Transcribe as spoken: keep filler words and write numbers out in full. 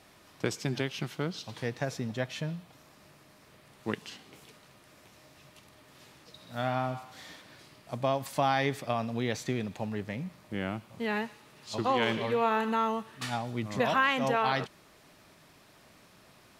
Test injection first. Okay, test injection. Wait. Uh, about five, um, we are still in the pulmonary vein. Yeah. Yeah. So oh, are you are now, now we drop. behind. So I